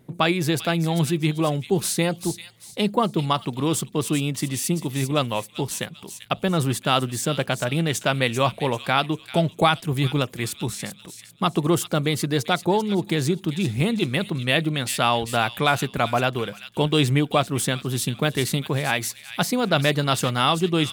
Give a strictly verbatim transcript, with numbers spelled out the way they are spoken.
O país está em onze vírgula um por cento, enquanto Mato Grosso possui índice de cinco vírgula nove por cento. Apenas o estado de Santa Catarina está melhor colocado, com quatro vírgula três por cento. Mato Grosso também se destacou no quesito de rendimento médio mensal da classe trabalhadora, com dois mil quatrocentos e cinquenta e cinco reais, acima da média nacional de dois